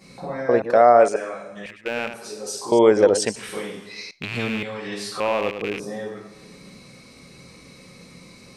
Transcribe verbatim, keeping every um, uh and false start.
Com em casa, ela me ajudando, fazendo as coisas, ela sempre foi em reunião de escola, por exemplo.